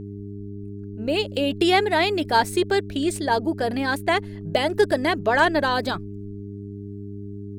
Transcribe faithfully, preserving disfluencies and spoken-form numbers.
में A T M राहें निकासी पर फीस लागू करने आस्तै बैंक कन्नै बड़ा नराज आं।